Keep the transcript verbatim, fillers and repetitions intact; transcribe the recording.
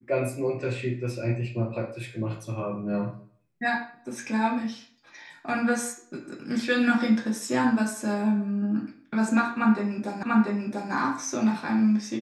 ganzen Unterschied, das eigentlich mal praktisch gemacht zu haben, ja. Ja, das glaube ich. Und was mich würde noch interessieren, was, ähm was macht man denn dann man denn danach so nach einem